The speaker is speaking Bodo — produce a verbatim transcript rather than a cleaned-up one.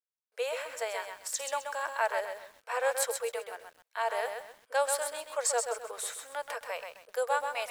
बे हानजाया श्रीलंका आरो भारत सौफैदोंमोन आरो गावसोरनि खरसाफोरखौ सुफुंनो थाखाय गोबां मेच